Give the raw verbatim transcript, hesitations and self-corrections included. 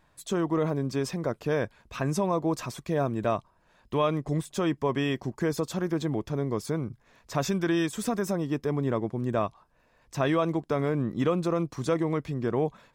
수처 요구를 하는지 생각해 반성하고 자숙해야 합니다. 또한 공수처 입법이 국회에서 처리되지 못하는 것은 자신들이 수사 대상이기 때문이라고 봅니다. 자유한국당은 이런저런 부작용을 핑계로